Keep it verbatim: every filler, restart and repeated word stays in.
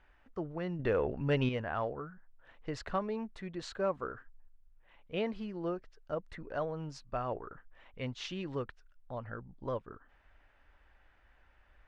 the window many an hour, his coming to discover. And he looked up to Ellen's bower, and she looked on her lover.